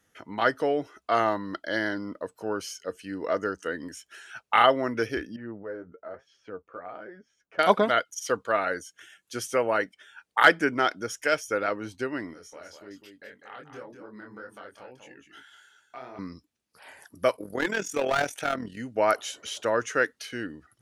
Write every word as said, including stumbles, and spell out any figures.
Michael, um, and of course, a few other things. I wanted to hit you with a surprise, cut Okay. not surprise, just to like, I did not discuss that I was doing this last week, and I don't remember if I told you. Um, but when is the last time you watched Star Trek two?